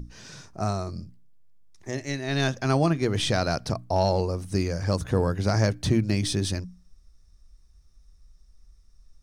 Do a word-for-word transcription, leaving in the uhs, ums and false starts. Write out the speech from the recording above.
Um, and and and I, and I want to give a shout out to all of the uh, healthcare workers. I have two nieces and